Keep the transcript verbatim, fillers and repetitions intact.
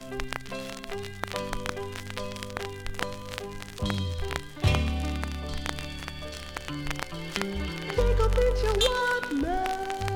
Take a picture, what man?